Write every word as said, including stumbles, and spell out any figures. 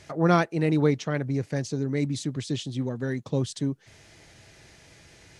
We're not in any way trying to be offensive. There may be superstitions you are very close to.